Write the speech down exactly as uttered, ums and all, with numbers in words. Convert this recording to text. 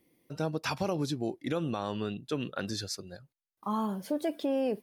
한번 다 팔아보지 뭐 이런 마음은 좀 안 드셨었나요? 아, 솔직히